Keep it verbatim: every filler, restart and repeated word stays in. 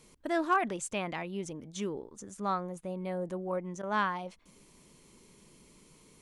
But they'll hardly stand our using the jewels, as long as they know the warden's alive.